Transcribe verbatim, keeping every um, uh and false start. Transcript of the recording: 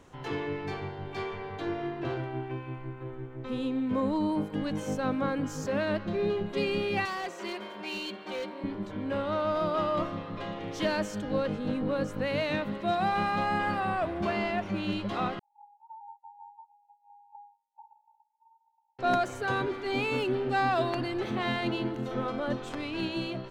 He moved with some uncertainty, as if he didn't know just what he was there for, or where he ought for something golden hanging from a tree.